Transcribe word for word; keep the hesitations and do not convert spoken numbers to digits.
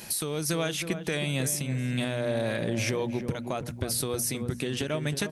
pessoas eu acho que tem, assim, é, jogo para quatro pessoas, assim, porque geralmente é